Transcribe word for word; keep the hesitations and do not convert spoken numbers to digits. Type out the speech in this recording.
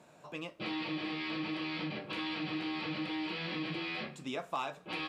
upping it to the F five,